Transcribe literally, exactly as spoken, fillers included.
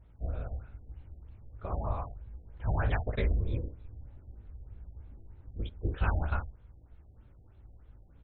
ก็ถ้าว่าอยากจะเป็นวิววิวครั้งนะครับ